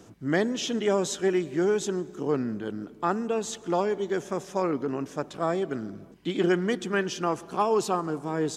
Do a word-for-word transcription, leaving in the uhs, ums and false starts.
Menschen, die aus religiösen Gründen Andersgläubige verfolgen und vertreiben, die ihre Mitmenschen auf grausame Weise